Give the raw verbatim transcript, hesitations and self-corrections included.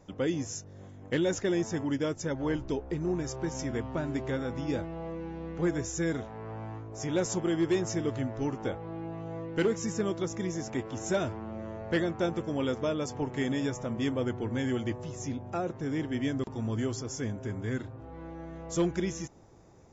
El país en las que la inseguridad se ha vuelto en una especie de pan de cada día. Puede ser, si la sobrevivencia es lo que importa. Pero existen otras crisis que quizá pegan tanto como las balas, porque en ellas también va de por medio el difícil arte de ir viviendo como Dios hace entender. Son crisis